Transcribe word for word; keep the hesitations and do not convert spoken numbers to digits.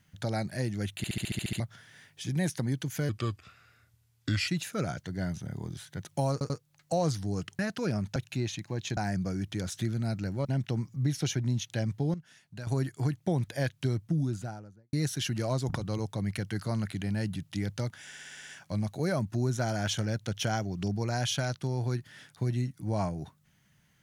talán egy vagy két, és így néztem a YouTube felületet, és így fölállt a Guns N' Roses. Tehát a, az volt. Lehet olyan, hogy késik, vagy se time-ba üti a Steven Adler, vagy nem tudom, biztos, hogy nincs tempón, de hogy, hogy pont ettől pulzál az egész, és ugye azok a dalok, amiket ők annak idején együtt írtak, annak olyan pulzálása lett a csávó dobolásától, hogy, hogy így wow.